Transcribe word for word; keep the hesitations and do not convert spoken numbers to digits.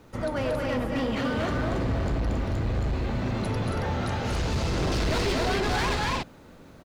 The way it's gonna be, huh?